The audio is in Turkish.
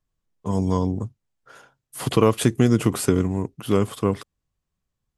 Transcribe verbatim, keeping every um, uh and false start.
Allah Allah. Fotoğraf çekmeyi de çok severim. O güzel fotoğraflar.